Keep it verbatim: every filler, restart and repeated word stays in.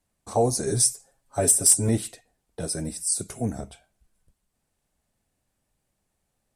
Hause ist, heißt das nicht, dass er nichts zu tun hat.